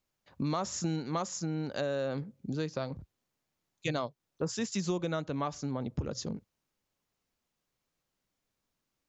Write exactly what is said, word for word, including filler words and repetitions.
Massen Massen äh, wie soll ich sagen? Genau, das ist die sogenannte Massenmanipulation.